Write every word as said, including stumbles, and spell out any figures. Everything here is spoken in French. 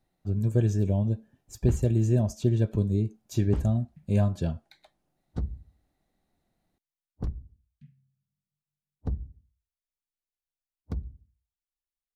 de Nouvelle-Zélande, spécialisé en style japonais, tibétain et indien.